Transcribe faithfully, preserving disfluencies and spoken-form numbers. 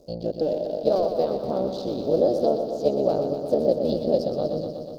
就对了，要非常 punchy。我那时候接不完，我真的立刻想到就是